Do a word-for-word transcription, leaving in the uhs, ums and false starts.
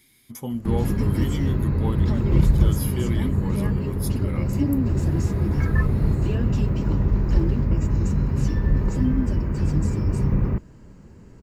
vom Dorf nur wenige Gebäude übrig, die als Ferienhäuser genutzt werden.